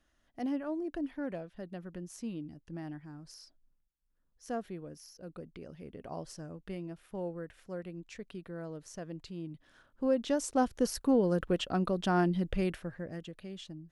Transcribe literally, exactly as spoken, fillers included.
and had only been heard of, had never been seen at the manor house. Sophie was a good deal hated also, being a forward, flirting, tricky girl of seventeen, who had just left the school at which Uncle John had paid for her education.